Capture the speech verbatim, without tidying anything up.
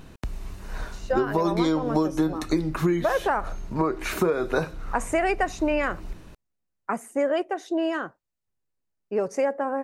The volume wouldn't increase much further. עשירית השנייה. עשירית השנייה. היא הוציאה את הרחם.